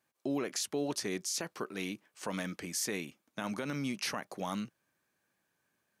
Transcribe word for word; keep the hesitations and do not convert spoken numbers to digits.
all exported separately from M P C. Now I'm going to mute track one.